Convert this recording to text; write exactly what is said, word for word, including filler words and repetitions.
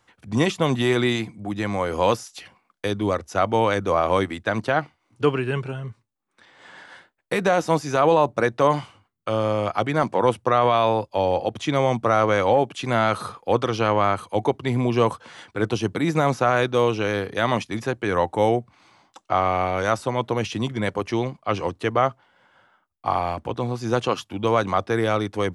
V dnešnom dieli bude môj hosť Eduard Szabo. Edo, ahoj, vítam ťa. Dobrý deň, prajem. Eda som si zavolal preto, aby nám porozprával o občinovom práve, o občinách, o državách, o kopných mužoch, pretože priznám sa, Edo, že ja mám štyridsaťpäť rokov a ja som o tom ešte nikdy nepočul, až od teba. A potom som si začal študovať materiály tvojej